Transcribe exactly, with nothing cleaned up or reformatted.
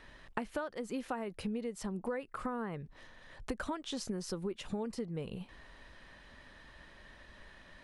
I felt as if I had committed some great crime, the consciousness of which haunted me.